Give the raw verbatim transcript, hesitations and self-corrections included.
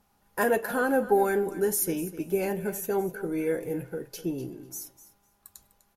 Ancona-born Lissy began her film career in her teens.